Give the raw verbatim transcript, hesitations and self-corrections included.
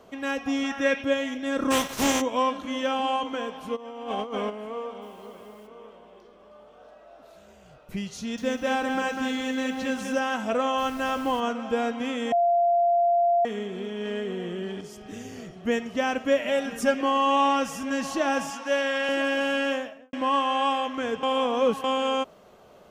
ندیده بین رکوع و قیام تو پیچیده در مدینه که زهرا نماندنی است بنگر به التماس نشسته امام تو